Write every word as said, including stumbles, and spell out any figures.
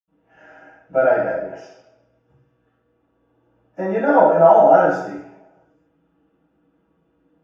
But I digress. And you know, in all honesty,